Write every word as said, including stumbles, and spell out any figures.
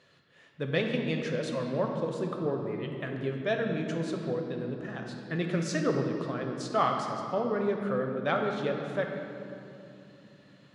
The banking interests are more closely coordinated and give better mutual support than in the past, and a considerable decline in stocks has already occurred without as yet affecting